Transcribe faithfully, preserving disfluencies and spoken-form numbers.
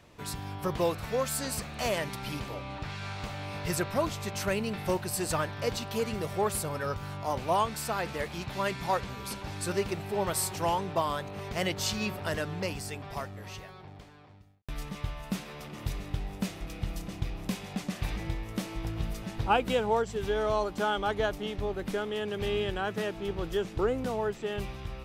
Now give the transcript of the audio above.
for both horses and people. His approach to training focuses on educating the horse owner alongside their equine partners so they can form a strong bond and achieve an amazing partnership. I get horses there all the time. I got people that come in to me, and I've had people just bring the horse in